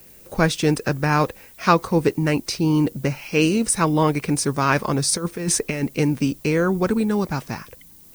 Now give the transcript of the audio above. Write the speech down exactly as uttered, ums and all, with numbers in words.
questions about how COVID nineteen behaves, how long it can survive on a surface and in the air. What do we know about that?